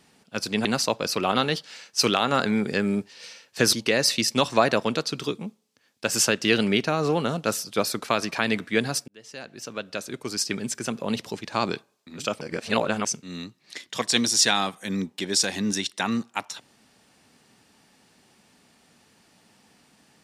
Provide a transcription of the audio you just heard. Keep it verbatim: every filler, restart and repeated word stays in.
Also den hast du auch bei Solana nicht. Solana im, im versucht die Gas-Fees noch weiter runterzudrücken. Das ist halt deren Meta so, ne? dass, dass du quasi keine Gebühren hast. Deshalb ist aber das Ökosystem insgesamt auch nicht profitabel. Mhm. Das darf man ja auch lassen. Mhm. Trotzdem ist es ja in gewisser Hinsicht dann attraktiv.